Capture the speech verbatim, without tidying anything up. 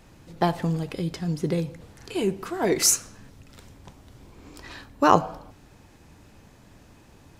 Bathroom like eight times a day. Ew, gross. Well,